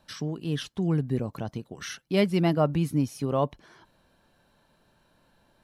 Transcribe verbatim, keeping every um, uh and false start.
és túl bürokratikus, jegyzi meg a Business Europe.